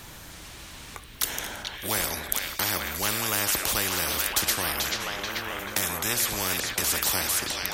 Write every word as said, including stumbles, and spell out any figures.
Well, I have one last play left to try, and this one is a classic.